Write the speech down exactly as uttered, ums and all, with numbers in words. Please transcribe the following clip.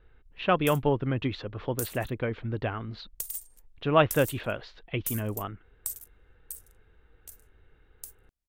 shall be on board the Medusa before this letter go from the Downs. July thirty-first, eighteen oh one.